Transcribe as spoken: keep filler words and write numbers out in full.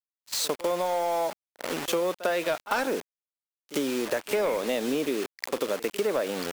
そこの状態があるっていうだけをね見ることができればいいんで